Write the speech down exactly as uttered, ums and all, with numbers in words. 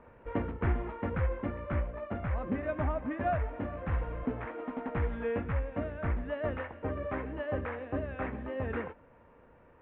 महावीर महावीर ले ले ले ले ले ले